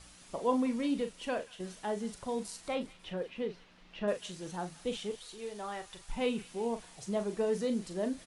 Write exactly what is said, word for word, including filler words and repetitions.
But when we read of churches as is called state churches, churches as have bishops you and I have to pay for, as never goes into them,